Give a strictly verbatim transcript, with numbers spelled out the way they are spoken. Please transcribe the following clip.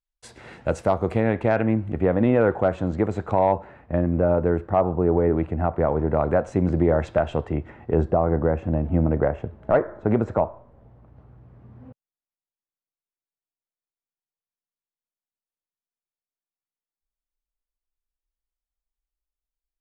That's Falco Canine Academy. If you have any other questions, give us a call, and uh, there's probably a way that we can help you out with your dog. That seems to be our specialty, is dog aggression and human aggression. All right, so give us a call.